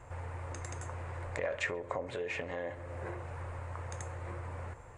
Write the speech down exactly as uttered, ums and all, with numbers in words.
the actual composition here.